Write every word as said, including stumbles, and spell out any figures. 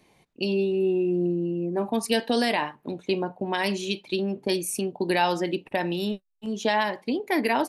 e não conseguia tolerar um clima com mais de trinta e cinco graus ali para mim, já trinta graus